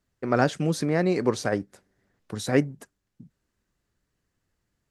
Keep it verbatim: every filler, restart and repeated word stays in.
ملهاش موسم يعني، بورسعيد. بورسعيد